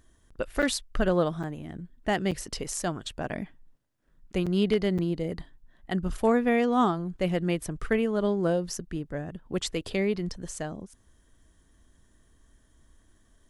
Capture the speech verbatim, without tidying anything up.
But first, put a little honey in. That makes it taste so much better. They kneaded and kneaded, and before very long, they had made some pretty little loaves of bee bread, which they carried into the cells.